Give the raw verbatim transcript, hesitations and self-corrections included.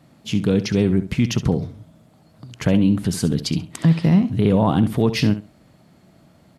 you go to a reputable training facility. Okay. There are unfortunately